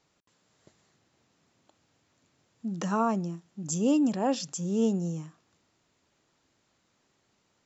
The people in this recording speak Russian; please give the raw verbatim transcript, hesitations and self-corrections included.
даня день рождения